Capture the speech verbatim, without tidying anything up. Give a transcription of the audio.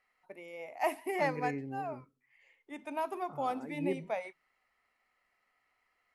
अरे अरे अंग्रेज मूवी। मतलब इतना तो मैं पहुंच हाँ भी ये नहीं पाई।